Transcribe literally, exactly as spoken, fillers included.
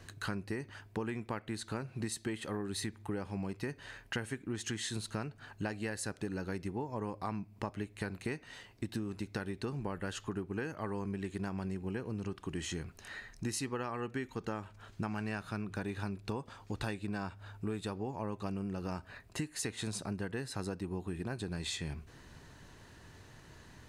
khante polling parties kan dispatch aro receive kuria homoite traffic restrictions kan lagia hisabte lagai dibo aro am public kan ke itu diktarito bardash koribole aro milikina manibole অনুরোধ করিছে DC bara aro bi kota namania khan gari khan to uthai kina loi jabo aro kanun laga thik sections under de saja dibo koikina janaise